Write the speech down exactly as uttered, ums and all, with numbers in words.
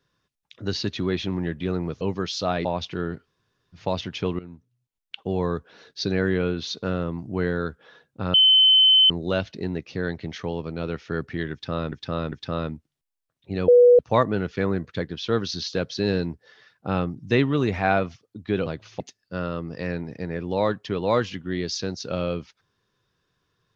the situation when you're dealing with oversight, foster, foster children, or scenarios um, where um, left in the care and control of another for a period of time, of time, of time, you know, Department of Family and Protective Services steps in. Um, they really have good, like, um, and and a large, to a large degree, a sense of